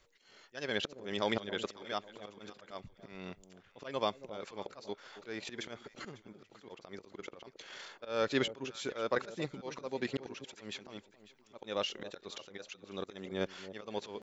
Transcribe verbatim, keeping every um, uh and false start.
Ja nie wiem jeszcze, co powie Michał, Michał nie wie jeszcze, co powiem ja. To będzie taka mm, offline'owa forma podcastu, w której chcielibyśmy, czasami za to z góry przepraszam, e, chcielibyśmy poruszyć e, parę kwestii, bo szkoda byłoby ich nie poruszyć przed samymi świętami, a ponieważ wiecie, jak to z czasem jest, przed Bożym Narodzeniem nikt nie, nie wiadomo, co